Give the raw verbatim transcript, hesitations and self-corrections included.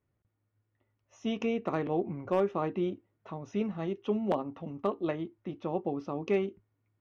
司機大佬唔該快啲，頭先喺中環同德里跌左部手機